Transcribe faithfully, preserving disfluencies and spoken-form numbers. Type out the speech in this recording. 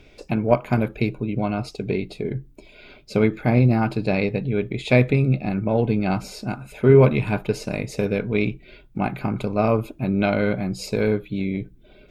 and what kind of people you want us to be too. So we pray now today that you would be shaping and molding us uh, through what you have to say, so that we might come to love and know and serve you